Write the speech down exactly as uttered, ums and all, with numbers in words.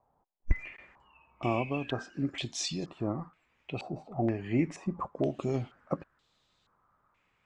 Aber das impliziert ja, dass es eine reziproke Abhängigkeit